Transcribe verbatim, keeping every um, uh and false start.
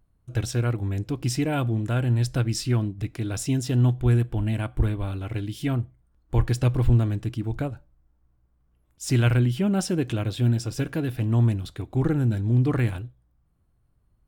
Tercer argumento, quisiera abundar en esta visión de que la ciencia no puede poner a prueba a la religión, porque está profundamente equivocada. Si la religión hace declaraciones acerca de fenómenos que ocurren en el mundo real,